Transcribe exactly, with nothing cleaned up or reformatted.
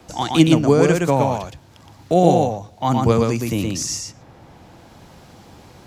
in, in the Word of God or on worldly things.